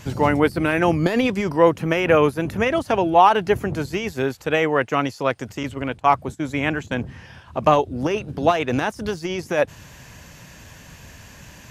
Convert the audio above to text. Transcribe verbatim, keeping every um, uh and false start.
This is Growing Wisdom, and I know many of you grow tomatoes, and tomatoes have a lot of different diseases. Today we're at Johnny Selected Seeds. We're going to talk with Susie Anderson about late blight, and that's a disease that